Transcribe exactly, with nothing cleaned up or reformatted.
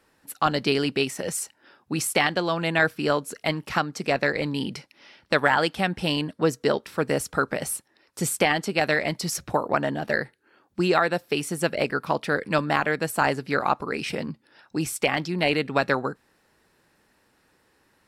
on a daily basis. We stand alone in our fields and come together in need. The Rally campaign was built for this purpose, to stand together and to support one another. We are the faces of agriculture, no matter the size of your operation. We stand united whether we're